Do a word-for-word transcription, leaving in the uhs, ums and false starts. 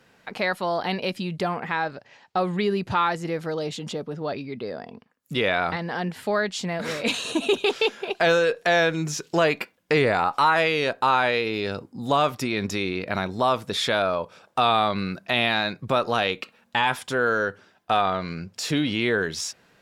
careful and if you don't have a really positive relationship with what you're doing. Yeah. And unfortunately. and, and like, yeah, I I love D and D and I love the show. Um, and but like after um, two years